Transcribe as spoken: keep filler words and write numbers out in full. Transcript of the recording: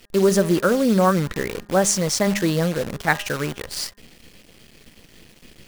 It was of the early Norman period, less than a century younger than Castra Regis.